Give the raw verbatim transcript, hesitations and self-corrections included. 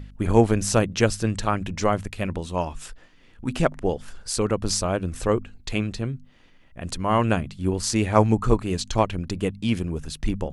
We hove in sight just in time to drive the cannibals off. We kept Wolf, sewed up his side and throat, tamed him, and tomorrow night you will see how Mukoki has taught him to get even with his people.